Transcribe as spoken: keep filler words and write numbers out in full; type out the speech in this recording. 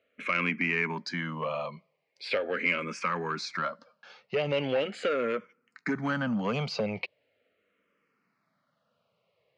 finally be able to um, start working on the Star Wars strip. Yeah, and then once uh, Goodwin and Williamson